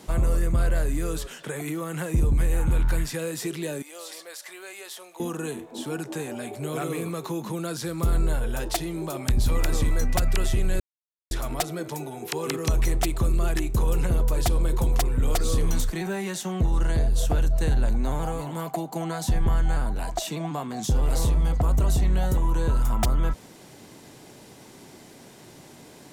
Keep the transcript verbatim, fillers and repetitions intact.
Mano de mar a Dios, revivan a Diomedes, no alcancé a decirle adiós. Si me escribe y es un curre, suerte, la ignoro. La misma cuca una semana, la chimba me enzorro. Si me patrocine, jamás me pongo un forro. Y pa' que pico en maricona, pa' eso me compro un loro. Si me escribe y es un gurre, suerte, la ignoro. Misma cuca una semana, la chimba me enzorro. Si me patrocine dure, jamás me